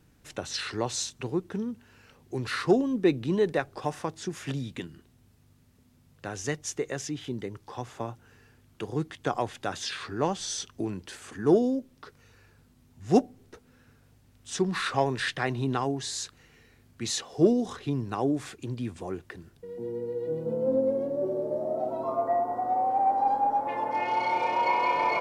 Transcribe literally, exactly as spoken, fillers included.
auf das Schloss drücken und schon beginne der Koffer zu fliegen. Da setzte er sich in den Koffer, drückte auf das Schloss und flog, wupp, zum Schornstein hinaus, bis hoch hinauf in die Wolken.